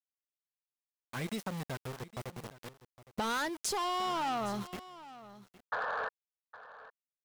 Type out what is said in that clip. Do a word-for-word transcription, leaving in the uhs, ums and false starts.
아이디 삽니다. 많죠.